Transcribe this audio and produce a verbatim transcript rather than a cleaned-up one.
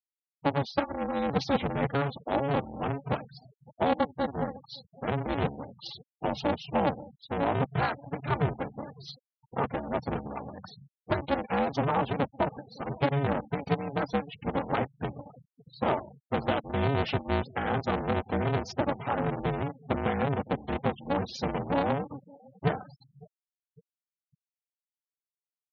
For the seven decision makers all in one place. All the big wigs and medium wigs, also small wigs who are on the path to becoming big wigs. Working with economics, LinkedIn ads allows you to focus on getting your B two B message to the right people. So, does that mean you should use ads on LinkedIn instead of hiring me, the man with the deepest voice in the world? Yes.